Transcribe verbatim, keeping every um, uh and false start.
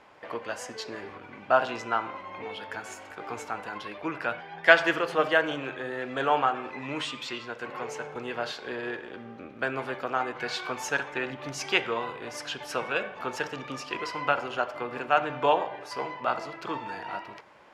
Jako klasyczny bardziej znam może Konstanty Andrzej Kulka. Każdy wrocławianin, meloman musi przyjść na ten koncert, ponieważ będą wykonane też koncerty Lipińskiego skrzypcowe. Koncerty Lipińskiego są bardzo rzadko ogrywane, bo są bardzo trudne, a tu